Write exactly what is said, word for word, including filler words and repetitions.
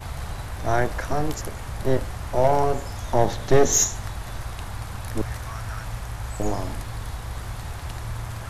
I can't eat all of this.